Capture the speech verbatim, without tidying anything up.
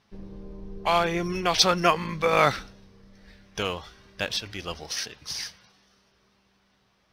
I am not a number! Though, that should be level six.